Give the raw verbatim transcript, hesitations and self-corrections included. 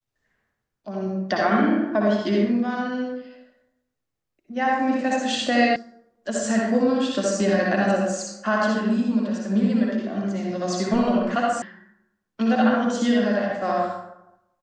Und dann habe ich irgendwann, ja, für mich festgestellt, das ist halt komisch, dass wir halt einerseits Paartiere lieben und als Familienmitglied ansehen, sowas wie Hunde und Katzen, und dann andere Tiere halt einfach